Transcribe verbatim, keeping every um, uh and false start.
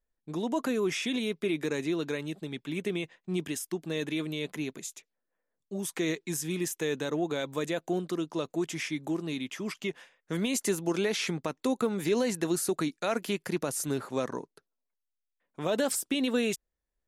Глубокое ущелье перегородило гранитными плитами неприступная древняя крепость. Узкая извилистая дорога, обводя контуры клокочущей горной речушки, вместе с бурлящим потоком велась до высокой арки крепостных ворот. Вода, вспениваясь,